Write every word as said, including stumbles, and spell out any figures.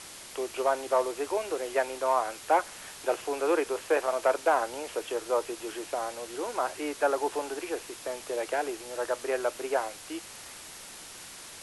Giovanni Paolo secondo negli anni novanta dal fondatore Don Stefano Tardani, sacerdote diocesano di Roma, e dalla cofondatrice assistente laiale signora Gabriella Briganti,